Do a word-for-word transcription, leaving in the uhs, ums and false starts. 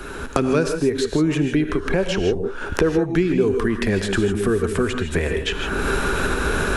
Unless the exclusion be perpetual, there will be no pretense to infer the first advantage.